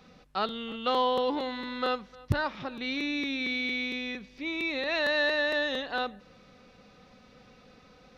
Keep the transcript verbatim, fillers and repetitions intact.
اللهم افتح لي في